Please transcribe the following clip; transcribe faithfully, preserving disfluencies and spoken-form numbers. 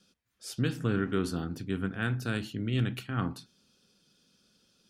Smith later goes on to give an anti-Humean account.